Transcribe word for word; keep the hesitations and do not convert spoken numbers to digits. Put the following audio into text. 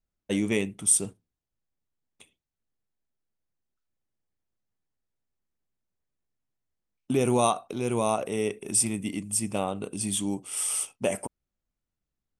La Juventus. Leroy, Leroy e Zinedine Zidane, Zizou. Beh,